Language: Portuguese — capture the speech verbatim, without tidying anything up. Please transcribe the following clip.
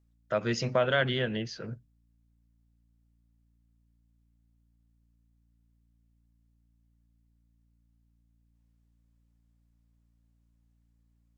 Talvez se enquadraria nisso, né?